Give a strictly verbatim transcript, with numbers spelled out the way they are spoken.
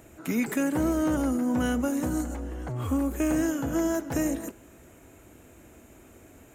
की करूं मैं बयां हो गया तेरे